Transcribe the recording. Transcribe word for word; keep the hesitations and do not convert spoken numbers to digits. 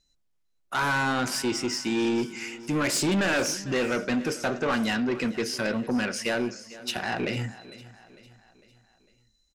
Ah, sí, sí, sí. ¿Te imaginas de repente estarte bañando y que empieces a ver un comercial? Chale.